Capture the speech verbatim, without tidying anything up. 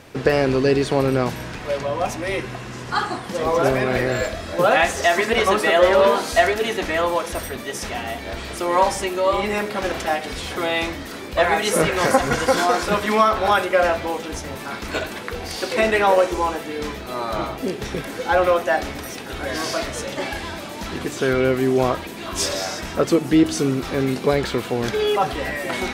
The band, the ladies want to know. Wait, what? What's me? Oh. Wait, what's me? Right what? Everybody's available. Everybody's available except for this guy. So we're all single. Me and him come in a package. Swing. Everybody's single except for this one. So if you want one, you gotta have both at the same time. Depending on what you want to do. Uh, I don't know what that means. I don't know if I can say it. You can say whatever you want. Yeah. That's what beeps and, and blanks are for. Fuck yeah.